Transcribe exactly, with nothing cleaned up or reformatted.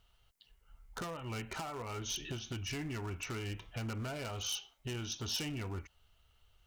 Currently, Kairos is the junior retreat and Emmaus is the senior retreat.